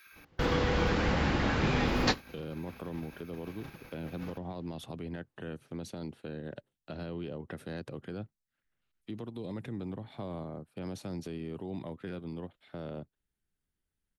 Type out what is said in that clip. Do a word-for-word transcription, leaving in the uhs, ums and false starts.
آه، مكرم وكده برضو. يعني بحب اروح اقعد مع اصحابي هناك في مثلا في قهاوي او كافيهات او كده. في برضو اماكن بنروحها فيها مثلا زي روم او كده بنروح